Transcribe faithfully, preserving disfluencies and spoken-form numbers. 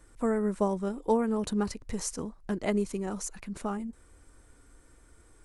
for a revolver or an automatic pistol and anything else I can find.